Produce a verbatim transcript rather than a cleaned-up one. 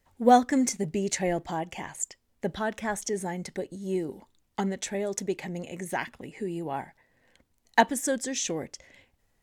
Welcome to the Bee Trail Podcast, the podcast designed to put you on the trail to becoming exactly who you are. Episodes are short,